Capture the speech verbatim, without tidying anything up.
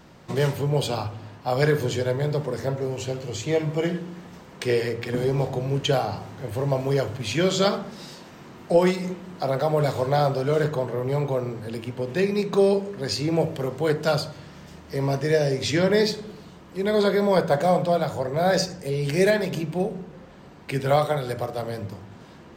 También fuimos a, a ver el funcionamiento, por ejemplo, de un centro siempre, que, que lo vimos con mucha, en forma muy auspiciosa. Hoy arrancamos la jornada en Dolores con reunión con el equipo técnico, recibimos propuestas en materia de adicciones y una cosa que hemos destacado en toda la jornada es el gran equipo que trabaja en el departamento.